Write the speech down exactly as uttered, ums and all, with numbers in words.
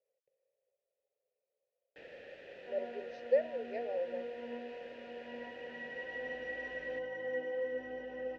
Моргенштерн «Я волна».